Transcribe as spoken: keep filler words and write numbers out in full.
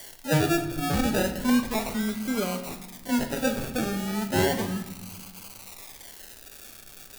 Bruder translates in the field.